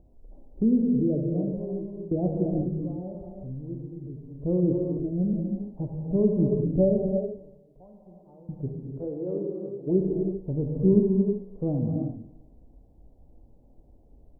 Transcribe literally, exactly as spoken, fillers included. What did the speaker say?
He's the example the African tribe in which the stoic men have chosen to take, pointing out the superiority of wit over brute strength.